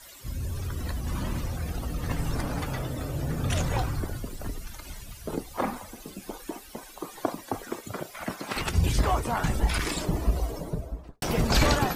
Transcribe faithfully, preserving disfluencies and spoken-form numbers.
It's go time!